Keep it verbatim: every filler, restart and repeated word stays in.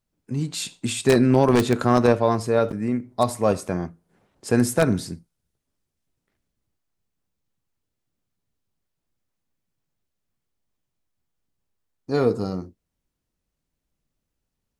Hiç işte Norveç'e, Kanada'ya falan seyahat edeyim asla istemem. Sen ister misin? Evet abi.